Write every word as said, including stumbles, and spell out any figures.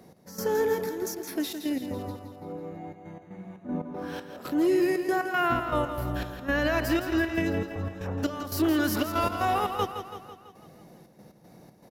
Seine Grenzen versteht. Doch nie darauf, wenn er zu lebt, draußen ist Rauch.